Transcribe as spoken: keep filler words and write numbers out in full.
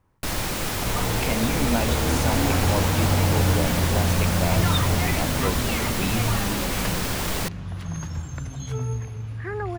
Can you imagine something more beautiful than plastic bags moving up close to the reef?